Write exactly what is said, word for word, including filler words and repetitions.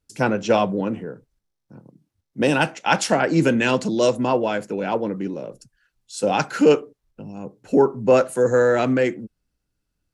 kind of job one here. Um, man, I, I try even now to love my wife the way I want to be loved. So I cook uh, pork butt for her. I make